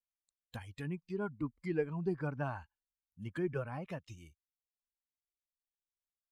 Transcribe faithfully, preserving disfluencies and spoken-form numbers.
टाइटानिकतिर डुब्की लगाउँदै गर्दा निकै डराएका थिए।